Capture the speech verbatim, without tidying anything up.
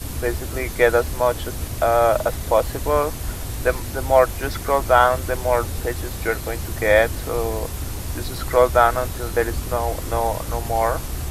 basically get as much as, uh, as possible. The, the more you scroll down, the more pages you're going to get, so just scroll down until there is no no no more.